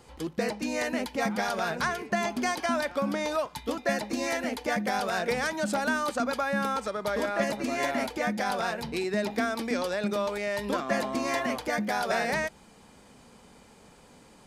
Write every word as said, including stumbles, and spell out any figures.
Tú te tienes que acabar. Antes que acabes conmigo, tú te tienes que acabar. Que año salado, sabe para allá, sabe para allá. Tú te tienes que acabar. Y del cambio del gobierno, tú te tienes que acabar.